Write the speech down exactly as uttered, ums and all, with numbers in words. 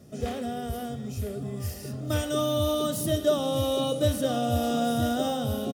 درم شد منو صدا بزن